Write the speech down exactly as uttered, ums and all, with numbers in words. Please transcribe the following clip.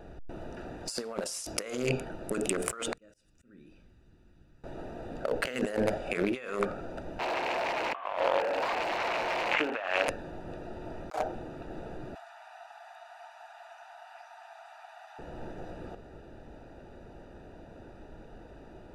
So you want to stay with your first guess of three. Okay then, here we go. Oh, too bad.